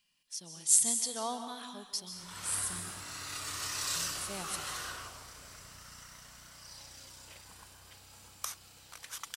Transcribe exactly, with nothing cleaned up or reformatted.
So I centered all my hopes on my son, Fairfax.